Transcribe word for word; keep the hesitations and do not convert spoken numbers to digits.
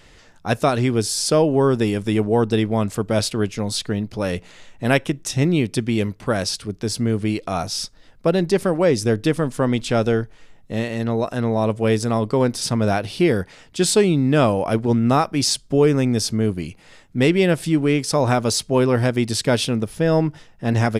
I thought he was so worthy of the award that he won for Best Original Screenplay, and I continue to be impressed with this movie, Us, but in different ways. They're different from each other in a, in a lot of ways, and I'll go into some of that here. Just so you know, I will not be spoiling this movie. Maybe in a few weeks I'll have a spoiler-heavy discussion of the film and have